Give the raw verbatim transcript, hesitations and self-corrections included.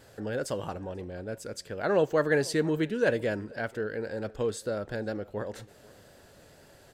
That's a lot of money, man. That's that's killer. I don't know if we're ever going to see a movie do that again after in, in a post-pandemic uh, world.